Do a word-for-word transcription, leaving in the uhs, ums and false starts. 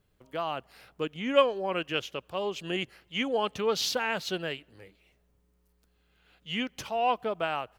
of God. But you don't want to just oppose me. You want to assassinate me. You talk about